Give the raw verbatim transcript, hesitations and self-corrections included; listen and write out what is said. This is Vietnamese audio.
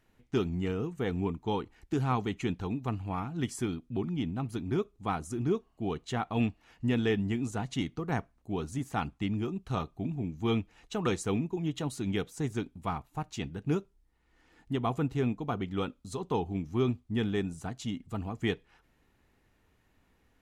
tưởng nhớ về nguồn cội, tự hào về truyền thống văn hóa, lịch sử bốn nghìn năm dựng nước và giữ nước của cha ông, nhân lên những giá trị tốt đẹp của di sản tín ngưỡng thờ cúng hùng vương trong đời sống cũng như trong sự nghiệp xây dựng và phát triển đất nước. Nhà báo Vân Thiêng có bài bình luận Giỗ tổ hùng vương nhân lên giá trị văn hóa Việt.